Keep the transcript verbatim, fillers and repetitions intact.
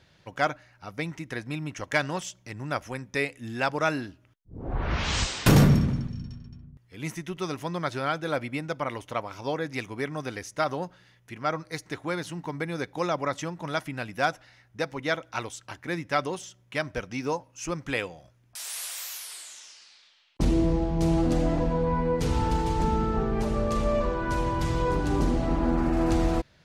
colocar a veintitrés mil michoacanos en una fuente laboral. El Instituto del Fondo Nacional de la Vivienda para los Trabajadores y el Gobierno del Estado firmaron este jueves un convenio de colaboración con la finalidad de apoyar a los acreditados que han perdido su empleo.